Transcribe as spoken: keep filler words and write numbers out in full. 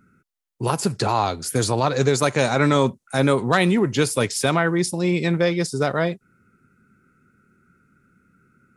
Lots of dogs. There's a lot of, there's like a, I don't know. I know, Ryan, you were just like semi recently in Vegas. Is that right?